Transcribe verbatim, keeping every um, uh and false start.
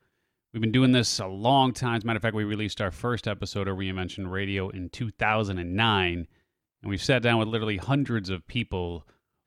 We've been doing this a long time. As a matter of fact, we released our first episode of Reinvention Radio in two thousand nine, and we've sat down with literally hundreds of people